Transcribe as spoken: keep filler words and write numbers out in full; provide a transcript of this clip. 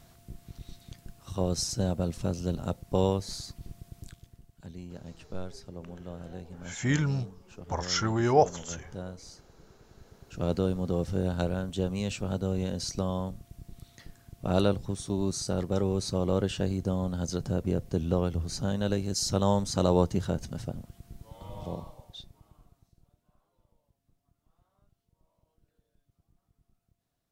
خاصه ابوالفضل العباس علی اکبر سلام الله علیه فیلم паршивые овцы شهدای مدافع حرم جمعی شهدای اسلام و علی الخصوص سربر و سالار شهیدان حضرت ابی عبدالله الحسین علیه السلام صلواتی ختم فرمایید.